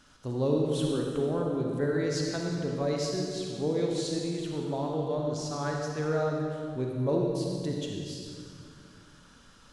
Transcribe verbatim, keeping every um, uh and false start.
The loaves were adorned with various cunning devices. Royal cities were modeled on the sides thereof with moats and ditches.